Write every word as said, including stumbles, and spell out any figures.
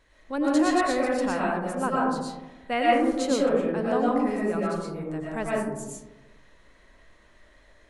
When the churchgoers returned, there was lunch. Then the children, a long, cosy afternoon in their presents.